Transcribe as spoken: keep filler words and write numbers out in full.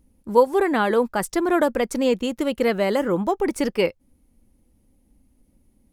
ஒவ்வொரு நாளும் கஸ்டமரோட பிரச்சனைய தீர்த்து வைக்கிற வேலை ரொம்ப பிடிச்சிருக்கு.